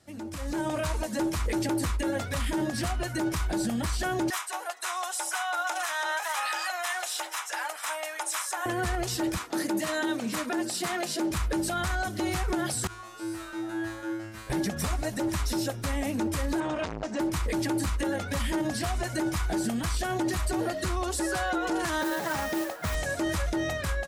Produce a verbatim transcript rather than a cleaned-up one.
دلم را بده یکم تو دلت به هم جا بده از اوناشم که تو رو دوست دارم تنهایی بی تو سر نمیشه آخه دلم یه بچه میشه به تو علاقه محسوس رنگ پا بده چشات بین دلم را بده یکم تو دلت به هم جا بده از اوناشم که تو رو دوست دارم